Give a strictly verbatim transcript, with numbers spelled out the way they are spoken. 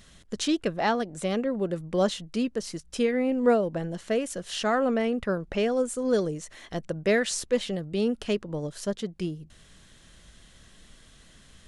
The cheek of Alexander would have blushed deep as his Tyrian robe, and the face of Charlemagne turned pale as the lilies at the bare suspicion of being capable of such a deed.